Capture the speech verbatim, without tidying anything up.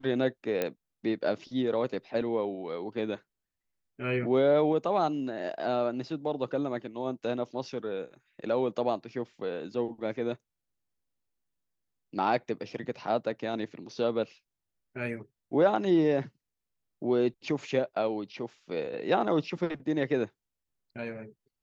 هناك آه، بيبقى فيه رواتب حلوة و- وكده. ايوه. و- وطبعا آه، نسيت برضه اكلمك ان هو انت هنا في مصر آه، الاول طبعا تشوف آه، زوجة كده معاك تبقى شريكة حياتك يعني في المستقبل. ايوه. ويعني آه، وتشوف شقة وتشوف آه، يعني وتشوف الدنيا كده. ايوه. ايوه.